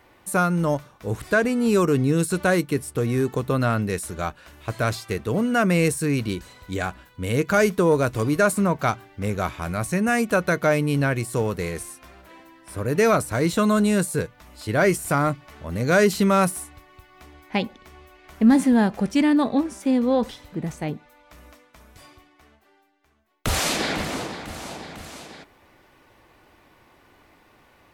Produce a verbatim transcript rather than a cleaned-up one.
さんのお二人によるニュース対決ということなんですが、果たしてどんな名推理や名回答が飛び出すのか、目が離せない戦いになりそうです。それでは最初のニュース、白石さんお願いします。はい、まずはこちらの音声をお聞きください。